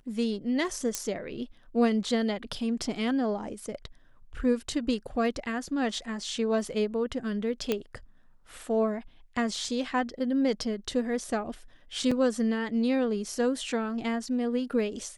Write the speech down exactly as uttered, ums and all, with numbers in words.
The necessary, when Janet came to analyze it, proved to be quite as much as she was able to undertake, for, as she had admitted to herself, she was not nearly so strong as Millie Grace,